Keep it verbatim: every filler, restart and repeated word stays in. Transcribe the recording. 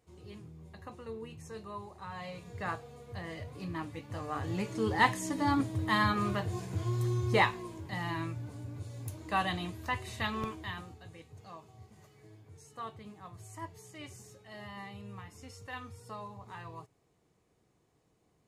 In a couple of weeks ago I got uh, in a bit of a little accident and yeah, um, got an infection and a bit of starting of sepsis uh, in my system, so I was